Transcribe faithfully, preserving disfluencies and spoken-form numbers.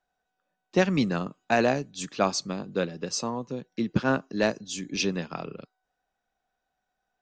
Terminant à la du classement de la descente, il prend la du général.